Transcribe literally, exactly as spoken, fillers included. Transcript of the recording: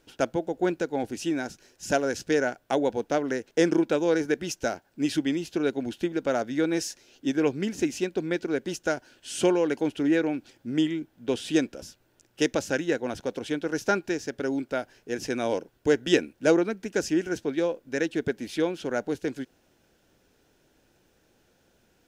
Tampoco cuenta con oficinas, sala de espera, agua potable, enrutadores de pista, ni suministro de combustible para aviones, y de los mil seiscientos metros de pista solo le construyeron mil doscientos. ¿Qué pasaría con las cuatrocientas restantes?, se pregunta el senador. Pues bien, la Aeronáutica Civil respondió derecho de petición sobre la puesta en funcionamiento